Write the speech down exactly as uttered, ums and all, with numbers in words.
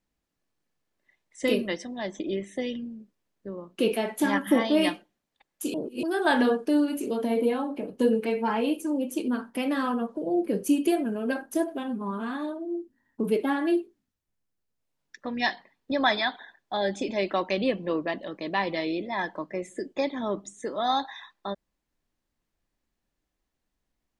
Xinh, Kể nói chung là chị ấy xinh. Được. kể cả trang Nhạc phục hay nhỉ? ấy, chị cũng rất là đầu tư, chị có thấy thế không? Kiểu từng cái váy trong cái chị mặc cái nào nó cũng kiểu chi tiết mà nó đậm chất văn hóa của Việt Nam ấy. Công nhận. Nhưng mà nhá, ờ, chị thấy có cái điểm nổi bật ở cái bài đấy là có cái sự kết hợp giữa